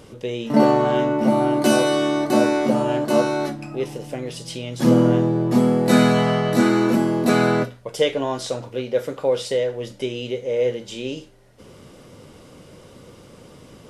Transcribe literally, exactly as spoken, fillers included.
B, down, down, up, up, down, up. Wait for the fingers to change down. We're taking on some completely different chords. Say it was D to A to G.